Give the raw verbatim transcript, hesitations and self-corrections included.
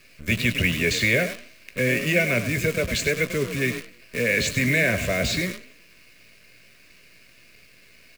δική του ηγεσία, ή αν αντίθετα πιστεύετε ότι στη νέα φάση